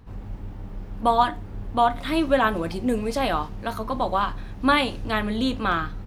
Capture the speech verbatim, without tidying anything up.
บอสบอสให้เวลาหนูอาทิตย์หนึ่งไม่ใช่หรอแล้วเขาก็บอกว่าไม่งานมันรีบมา